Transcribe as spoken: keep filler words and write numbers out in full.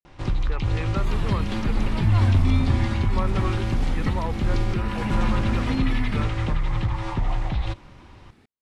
Ya evden ne zaman çıkıyorum? İhtimalle böyle yanıma alacak bir